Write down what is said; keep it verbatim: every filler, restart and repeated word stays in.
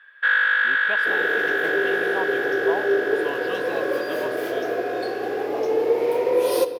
Les personnalités les plus proéminentes du mouvement sont Joseph Dmowski,